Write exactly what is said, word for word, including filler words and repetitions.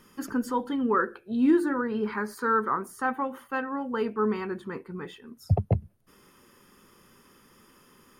His consulting work, Ussery has served on several federal labor management commissions.